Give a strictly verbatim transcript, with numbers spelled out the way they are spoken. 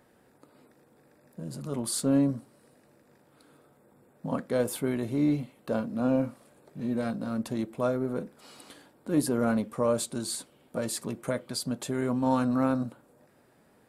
There's a little seam. Might go through to here, don't know. You don't know until you play with it. These are only priced as basically practice material. Mine run